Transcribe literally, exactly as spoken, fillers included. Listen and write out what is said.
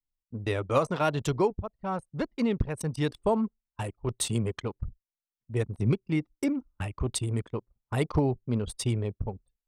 Der Börsenradio To Go Podcast wird Ihnen präsentiert vom Heiko Theme Club. Werden Sie Mitglied im Heiko Theme Club. heiko Theme punkt